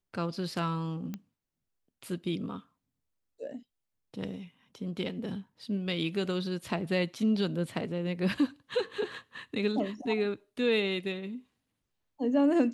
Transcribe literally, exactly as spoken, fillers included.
高智商自闭嘛。对对，经典的是每一个都是踩在精准的踩在那个那个那个，对对，很像那种